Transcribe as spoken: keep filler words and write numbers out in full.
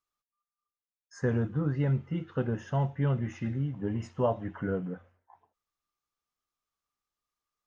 C'est le douzième titre de champion du Chili de l'histoire du club.